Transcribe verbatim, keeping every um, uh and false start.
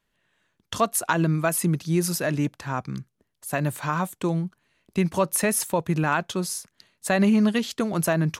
Trotz allem, was sie mit Jesus erlebt haben, seine Verhaftung, den Prozess vor Pilatus, seine Hinrichtung und seinen Tod,